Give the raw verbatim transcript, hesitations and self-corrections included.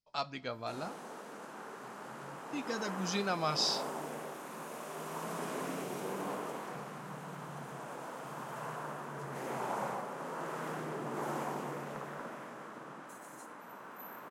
Απ' την καβάλα. Η κατακουζίνα μας